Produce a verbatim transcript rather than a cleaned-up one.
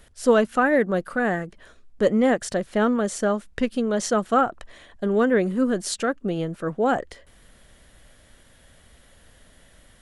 So I fired my Krag, but next I found myself picking myself up and wondering who had struck me and for what.